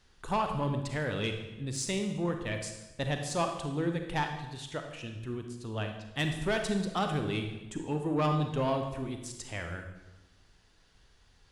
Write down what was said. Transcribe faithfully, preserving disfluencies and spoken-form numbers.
caught momentarily in the same vortex that had sought to lure the cat to destruction through its delight, and threatened utterly to overwhelm the dog through its terror.